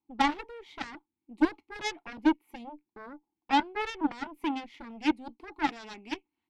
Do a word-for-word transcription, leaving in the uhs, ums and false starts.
বাহাদুর শাহ যোধপুরের অজিত সিং ও অন্দরের মান সিং এর সঙ্গে যুদ্ধ করার আগে